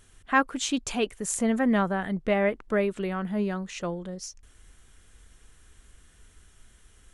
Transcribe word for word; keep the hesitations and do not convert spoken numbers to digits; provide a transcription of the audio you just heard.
How could she take the sin of another and bear it bravely on her young shoulders?